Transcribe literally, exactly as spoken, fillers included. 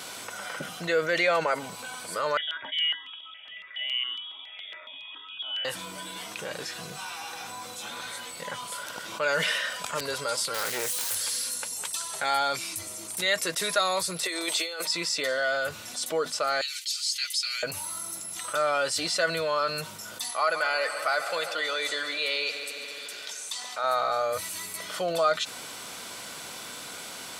Do a video on my on my guys. Yeah, whatever. I'm just messing around here. Um, yeah, it's a two thousand two G M C Sierra Sport Side, which is a step side. Uh, Z seventy-one automatic, five point three liter V eight. Uh, full luxury.